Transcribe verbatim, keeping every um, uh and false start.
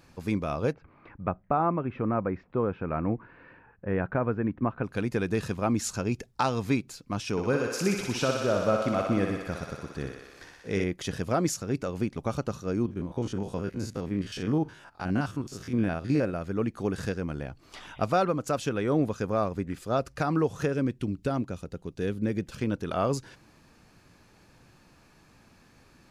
ערבים בארץ. בפעם הראשונה בהיסטוריה שלנו, הקו הזה נתמך כלכלית על ידי חברה מסחרית ערבית, מה שעורר אצלי תחושת גאווה כמעט מיידית, ככה אתה כותב. כשחברה מסחרית ערבית לוקחת אחריות במקום שבו חברי כנסת ערבים נכשלו, אנחנו צריכים להריע לה ולא לקרוא לחרם עליה. אבל במצב של היום ובחברה הערבית בפרט, קם לו חרם מטומטם, ככה אתה כותב, נגד טחינת אל-ארז,